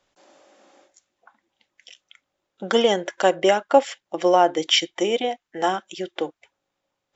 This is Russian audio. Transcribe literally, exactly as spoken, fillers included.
глент кобяков влада четыре на ютуб